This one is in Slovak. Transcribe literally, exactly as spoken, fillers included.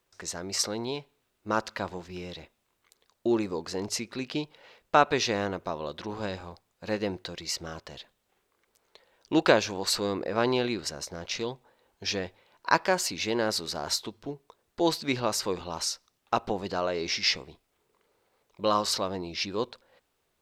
Zamyslenie, matka vo viere. Úryvok z encykliky pápeža Jána Pavla druhého. Redemptoris Mater. Lukáš vo svojom evanjeliu zaznačil, že akási žena zo zástupu pozdvihla svoj hlas a povedala Ježišovi: Blahoslavený život,